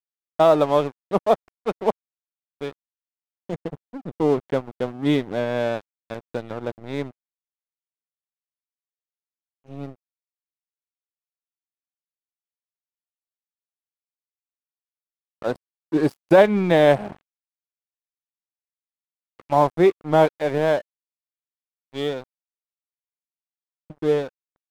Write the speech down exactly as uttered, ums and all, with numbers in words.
اه لا مؤاخذة. هو كم كم ميم آه، استنى اقول لك ميم ميم استنى. ما هو في ما غاء غاء غاء